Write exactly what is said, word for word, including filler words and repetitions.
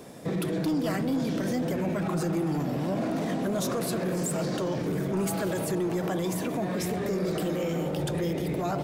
Tutti gli anni gli presentiamo qualcosa di nuovo. L'anno scorso abbiamo fatto un'installazione in via Palestro con questi temi che, le, che tu vedi qua.